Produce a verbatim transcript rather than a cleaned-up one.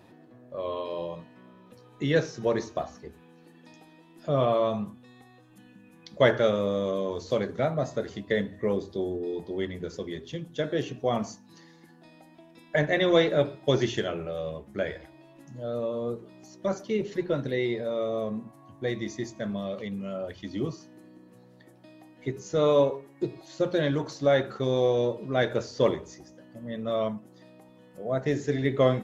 Uh, yes, Boris Spassky. Um, quite a solid grandmaster. He came close to, to winning the Soviet championship once. And anyway, a positional uh, player. Uh, Spassky frequently um, played this system uh, in uh, his youth. It's uh, it certainly looks like uh, like a solid system. I mean, um, what is really going